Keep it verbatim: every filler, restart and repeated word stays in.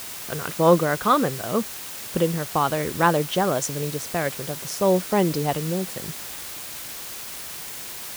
Not vulgar or common, though," put in her father, rather jealous of any disparagement of the sole friend he had in Milton.